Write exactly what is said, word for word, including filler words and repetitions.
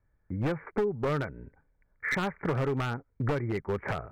यस्तो वर्णन शास्त्रहरूमा गरिएको छ।